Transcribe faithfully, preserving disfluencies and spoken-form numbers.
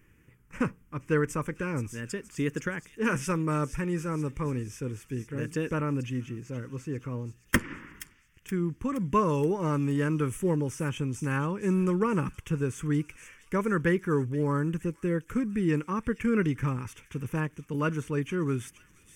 Up there with Suffolk Downs. That's it. See you at the track. Yeah, some uh, pennies on the ponies, so to speak, right? That's it. Bet on the G Gs. All right, we'll see you, Colin. To put a bow on the end of formal sessions now, in the run-up to this week, Governor Baker warned that there could be an opportunity cost to the fact that the legislature was